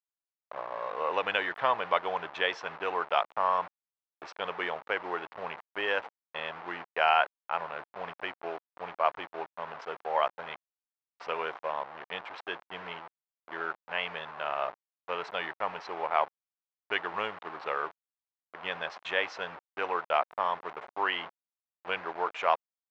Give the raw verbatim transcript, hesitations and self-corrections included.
Uh, let me know you're coming by going to jason dillard dot com. It's going to be on February the twenty-fifth, and we've got, I don't know, twenty people, twenty-five people coming so far, I think. So if um, you're interested, give me your name and uh, let us know you're coming so we'll have bigger room to reserve. Again, that's jason dillard dot com for the free lender workshop